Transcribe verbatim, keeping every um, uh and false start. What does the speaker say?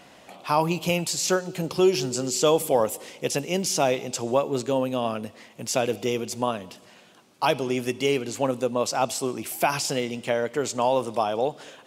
how he came to certain conclusions and so forth. It's an insight into what was going on inside of David's mind. I believe that David is one of the most absolutely fascinating characters in all of the Bible.